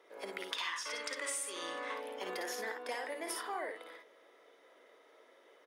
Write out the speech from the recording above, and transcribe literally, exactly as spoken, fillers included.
and be cast into the sea, and does not doubt in his heart,